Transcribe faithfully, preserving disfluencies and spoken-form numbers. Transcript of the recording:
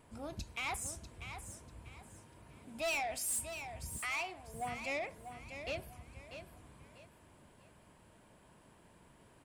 good as, good as, as theirs. theirs. I wonder, I wonder if, if